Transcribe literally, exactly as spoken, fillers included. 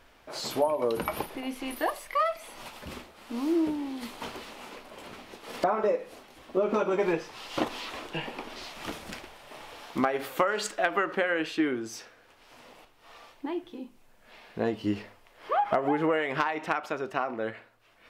Swallowed. Did you see this, guys? Ooh. Found it. Look, look, look at this. My first ever pair of shoes. Nike. Nike. I was wearing high tops as a toddler.